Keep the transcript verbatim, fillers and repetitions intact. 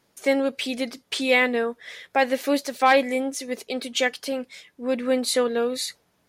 Then repeated piano by the first violins with interjecting woodwind solos.